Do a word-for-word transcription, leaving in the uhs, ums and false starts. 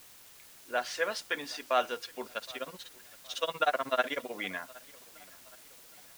Les seves principals exportacions són de ramaderia bovina.